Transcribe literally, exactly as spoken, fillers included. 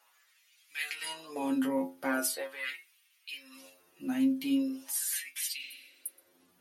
Marilyn Monroe passed away in nineteen sixty.